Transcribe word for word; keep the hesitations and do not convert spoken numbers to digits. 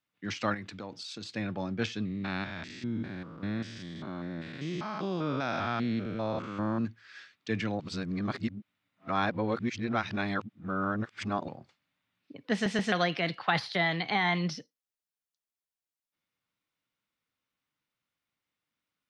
you're starting to build sustainable ambition. Digital. This is a really good question. And